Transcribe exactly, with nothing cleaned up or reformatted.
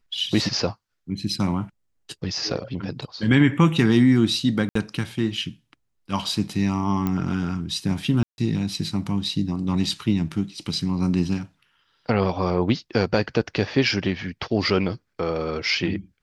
Oui, C'est- c'est ça. Oui, c'est ça, ouais. Oui, c'est ça, Wim À la Wenders. même époque, il y avait eu aussi Bagdad Café. Je sais- Alors, c'était un, euh, c'était un film assez, assez sympa aussi, dans, dans l'esprit un peu, qui se passait dans un désert. Alors euh, oui, euh, Bagdad Café, je l'ai vu trop jeune. Euh, j'ai